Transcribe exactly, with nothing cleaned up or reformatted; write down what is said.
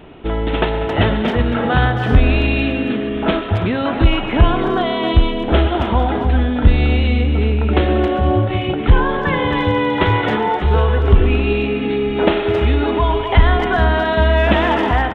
And in my dreams, you'll be coming home to me. You'll be coming. And so it seems you won't ever have